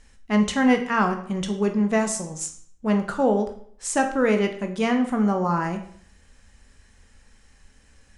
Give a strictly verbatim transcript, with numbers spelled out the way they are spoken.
and turn it out into wooden vessels. When cold, separate it again from the lye